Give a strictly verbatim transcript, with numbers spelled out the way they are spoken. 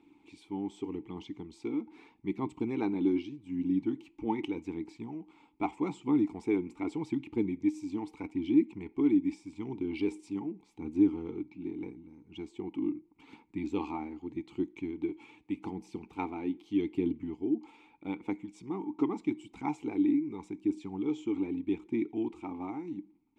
qui se font sur le plancher comme ça. Mais quand tu prenais l'analogie du leader qui pointe la direction, parfois, souvent, les conseils d'administration, c'est eux qui prennent les décisions stratégiques, mais pas les décisions de gestion, c'est-à-dire euh, la, la gestion de, des horaires ou des trucs, de, des conditions de travail, qui a quel bureau. Euh, fait qu'ultimement, comment est-ce que tu traces la ligne dans cette question-là sur la liberté au travail?